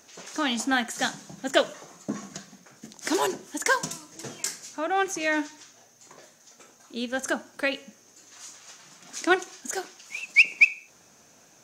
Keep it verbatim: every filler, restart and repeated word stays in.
Come on, you smell like skunk. Let's go. Come on, let's go. Hold on, Sierra. Eve, let's go. Crate. Come on, let's go.